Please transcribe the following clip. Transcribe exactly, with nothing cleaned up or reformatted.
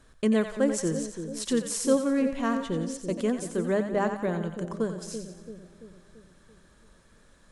In their places stood silvery patches against the red background of the cliffs.